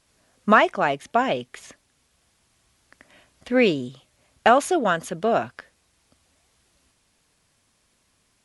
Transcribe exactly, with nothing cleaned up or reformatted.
Mike likes bikes. three. Elsa wants a book.